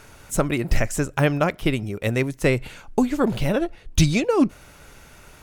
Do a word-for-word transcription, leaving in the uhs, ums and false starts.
somebody in Texas, I am not kidding you, and they would say, oh, you're from Canada? Do you know